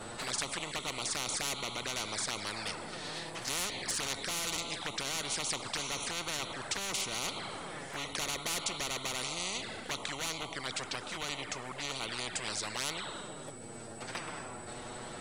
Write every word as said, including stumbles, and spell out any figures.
tunasafiri mpaka masaa saba badala ya masaa manne. Je, serikali iko tayari sasa kutenga fedha ya kutosha kuikarabati barabara hii kwa kiwango kinachotakiwa ili turudie hali yetu ya zamani?